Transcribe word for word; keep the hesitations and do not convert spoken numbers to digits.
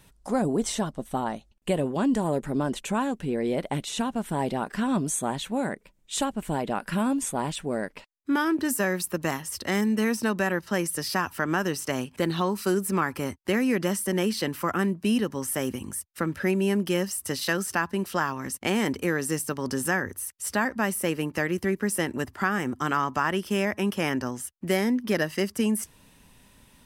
grow with Shopify. Get a one dollar per month trial period at shopify.com slash work. Shopify.com slash work. Mom deserves the best, and there's no better place to shop for Mother's Day than Whole Foods Market. They're your destination for unbeatable savings, from premium gifts to show-stopping flowers and irresistible desserts. Start by saving thirty-three percent with Prime on all body care and candles. Then get a fifteen...